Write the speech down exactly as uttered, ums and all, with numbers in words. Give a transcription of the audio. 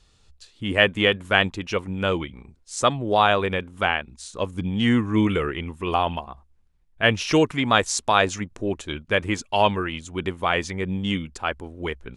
He had the advantage of knowing, some while in advance, of the new ruler in Vlama, and shortly my spies reported that his armories were devising a new type of weapon.